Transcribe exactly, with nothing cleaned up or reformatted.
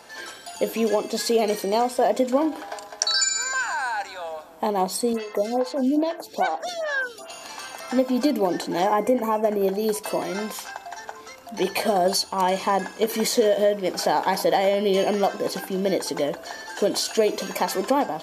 if you want to see anything else that I did wrong. Mario. And I'll see you guys in the next part. And if you did want to know, I didn't have any of these coins because I had, if you heard me at the start, I said I only unlocked this a few minutes ago. So I went straight to the Castle Drybash.